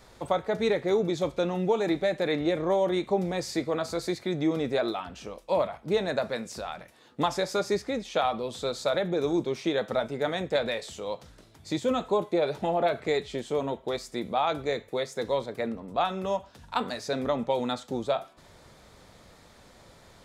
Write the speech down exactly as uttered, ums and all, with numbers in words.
far capire che Ubisoft non vuole ripetere gli errori commessi con Assassin's Creed Unity al lancio. Ora, viene da pensare, ma se Assassin's Creed Shadows sarebbe dovuto uscire praticamente adesso, si sono accorti ora che ci sono questi bug e queste cose che non vanno? A me sembra un po' una scusa.